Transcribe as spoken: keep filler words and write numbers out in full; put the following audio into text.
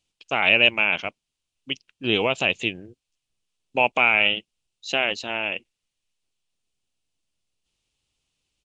สายอะไรมาครับวิหรือว่าสายศิลป์มปลายใช่ใช่